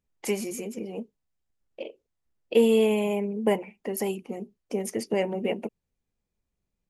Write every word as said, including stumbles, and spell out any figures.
Sí, sí, sí, sí, sí. Eh, eh, bueno, entonces ahí te- tienes que escoger muy bien.